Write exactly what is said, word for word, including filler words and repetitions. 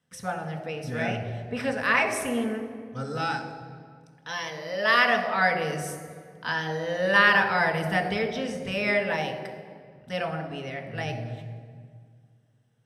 smile on their face, yeah. right? Because I've seen a lot, a lot of artists, a lot of artists that they're just there like they don't want to be there, like.